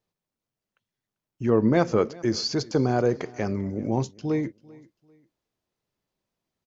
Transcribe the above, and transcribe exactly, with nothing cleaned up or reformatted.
Your method is systematic and mostly